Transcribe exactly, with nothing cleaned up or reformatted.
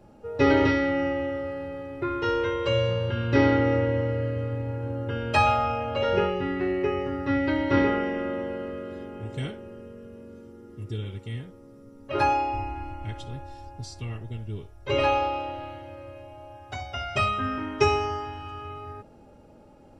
Okay. We'll do that again. Actually, let's start. We're going to do it.